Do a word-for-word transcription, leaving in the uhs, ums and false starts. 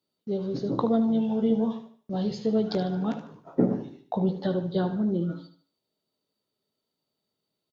yavuze ko bamwe muri bo bahise bajyanwa ku bitaro bya Munini